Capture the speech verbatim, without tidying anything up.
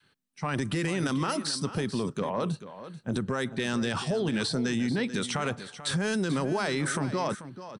trying to get in amongst the people of God and to break down their holiness and their uniqueness, try to turn them away from God.